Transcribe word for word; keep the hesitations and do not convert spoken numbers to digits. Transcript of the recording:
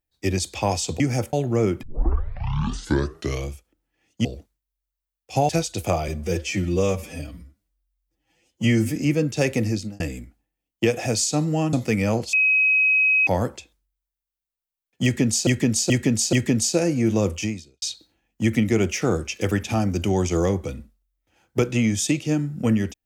It is possible you have Paul wrote effect of you. Paul testified that you love him. You've even taken his name, yet has someone something else heart? You can say, you can say, you can say, you can say you love Jesus. You can go to church every time the doors are open. But do you seek him when you're